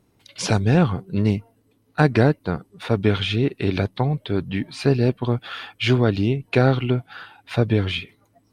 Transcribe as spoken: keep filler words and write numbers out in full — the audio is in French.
Sa mère, née Agathe Fabergé, est la tante du célèbre joaillier Carl Fabergé.